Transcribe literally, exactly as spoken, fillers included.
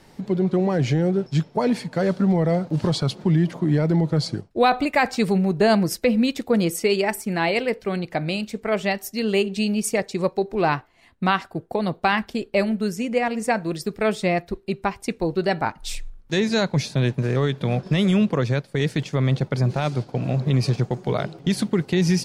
Podemos ter uma agenda de qualificar e aprimorar o processo político e a democracia. O aplicativo Mudamos permite conhecer e assinar eletronicamente projetos de lei de iniciativa popular. Marco Konopak é um dos idealizadores do projeto e participou do debate. Desde a Constituição de oitenta e oito, nenhum projeto foi efetivamente apresentado como iniciativa popular. Isso porque existe